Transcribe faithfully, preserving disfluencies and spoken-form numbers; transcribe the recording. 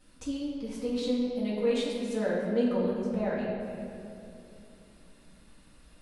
Tea, distinction, and a gracious reserve mingle in his bearing.